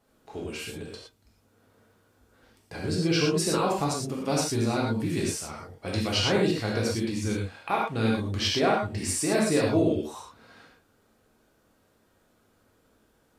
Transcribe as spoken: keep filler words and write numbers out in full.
komisch findet. Da müssen wir schon ein bisschen aufpassen, was wir sagen und wie wir es sagen. Weil die Wahrscheinlichkeit, dass wir diese Abneigung bestärken, die ist sehr, sehr hoch.